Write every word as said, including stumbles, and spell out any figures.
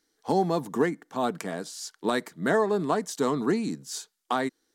home of great podcasts like Marilyn Lightstone Reads, I